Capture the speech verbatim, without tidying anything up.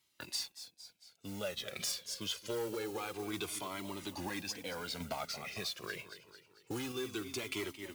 Legends, whose four-way rivalry defined one of the greatest eras in boxing history, relive their decade of